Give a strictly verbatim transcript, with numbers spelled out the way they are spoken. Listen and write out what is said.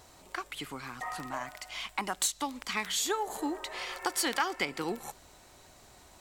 kapje voor haar had gemaakt. En dat stond haar zo goed dat ze het altijd droeg.